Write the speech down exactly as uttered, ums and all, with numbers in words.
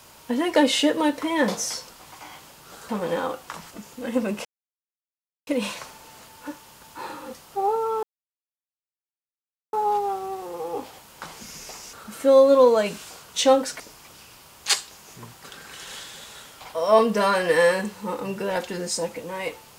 I think I shit my pants coming out. I'm not even kidding. Oh. Oh. I feel a little like chunks. Oh, I'm done, man. I'm good after the second night.